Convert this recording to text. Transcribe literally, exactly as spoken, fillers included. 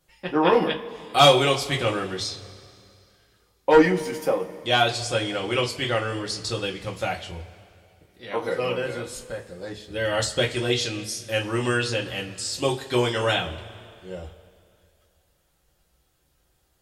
The rumor. Oh, we don't speak on rumors. Oh, you was just telling me. Yeah, I was just like, you know, we don't speak on rumors until they become factual. Yeah, okay. So there's just speculation. There are speculations and rumors and, and smoke going around. Yeah.